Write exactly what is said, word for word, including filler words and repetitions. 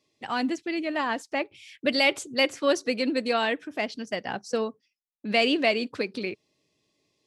on this particular aspect, but let's let's first begin with your professional setup. So very, very quickly,